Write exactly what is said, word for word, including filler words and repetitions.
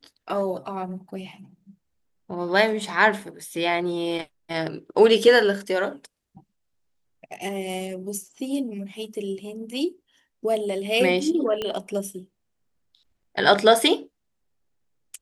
او اعمق واحد. والله مش عارفة بس يعني آم، قولي كده الاختيارات. آه بصي، المحيط الهندي ولا الهادي ماشي. ولا الاطلسي؟ الأطلسي.